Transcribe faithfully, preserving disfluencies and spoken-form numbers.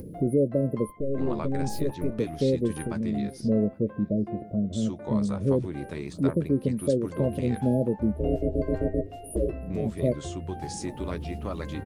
Uma lacracia de um pelocídio de baterias. Sucosa favorita está brinquedos por doquier. Movendo subotecito ladito a ladito.